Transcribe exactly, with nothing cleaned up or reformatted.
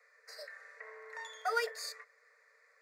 Oh wait!